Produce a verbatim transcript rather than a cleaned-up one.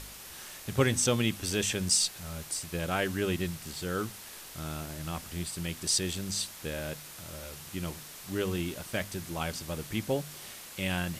and put in so many positions uh, to, that I really didn't deserve, uh, and opportunities to make decisions that uh, you know really affected the lives of other people. And